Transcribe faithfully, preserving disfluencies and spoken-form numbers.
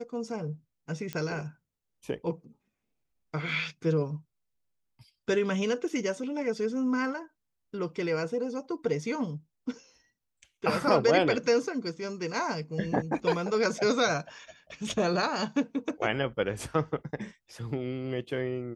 con sal, así salada. Sí. O, ah, pero, pero imagínate si ya solo la gaseosa es mala, lo que le va a hacer eso a tu presión. Te vas a volver ah, bueno. hipertenso en cuestión de nada, con, tomando gaseosa salada. Bueno, pero eso, eso es un hecho in,